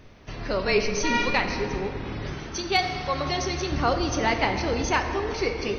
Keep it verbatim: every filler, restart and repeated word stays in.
可谓是幸福感十足。今天我们跟随镜头一起来感受一下东市这